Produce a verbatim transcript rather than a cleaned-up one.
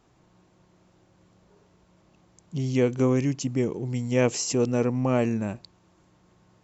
я говорю тебе у меня все нормально